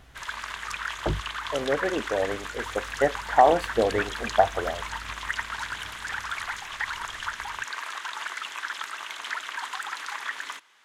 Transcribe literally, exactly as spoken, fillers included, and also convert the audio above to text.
The Liberty Building is the fifth tallest building in Buffalo.